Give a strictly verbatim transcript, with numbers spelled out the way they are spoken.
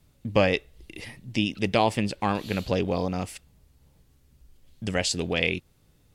but the the Dolphins aren't going to play well enough the rest of the way